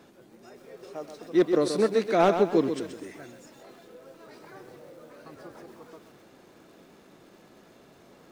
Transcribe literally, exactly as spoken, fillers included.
ये प्रश्नटी काहाको करूछन्ते